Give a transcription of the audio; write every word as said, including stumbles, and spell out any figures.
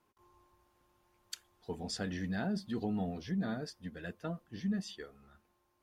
Provençal Junas, du roman Junas, du bas latin Junatium.